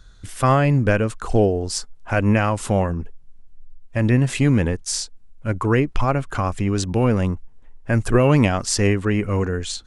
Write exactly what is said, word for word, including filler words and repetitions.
A fine bed of coals had now formed, and in a few minutes a great pot of coffee was boiling and throwing out savory odors.